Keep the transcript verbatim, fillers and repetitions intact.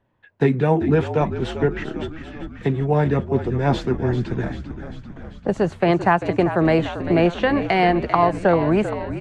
They don't lift up the scriptures, and you wind up with the mess that we're in today. This is fantastic information and also research.